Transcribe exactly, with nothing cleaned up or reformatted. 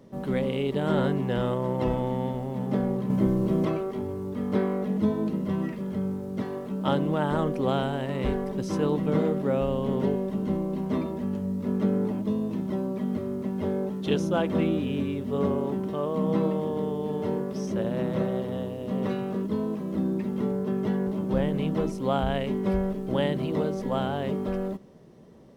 Great unknown, unwound like the silver rope, just like the evil Pope said when he was like, when he was like